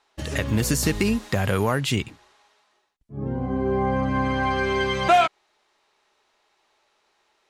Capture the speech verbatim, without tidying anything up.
at mississippi dot org.